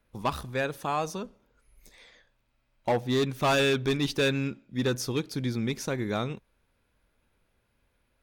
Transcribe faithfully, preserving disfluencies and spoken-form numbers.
Wachwerdephase. Auf jeden Fall bin ich dann wieder zurück zu diesem Mixer gegangen.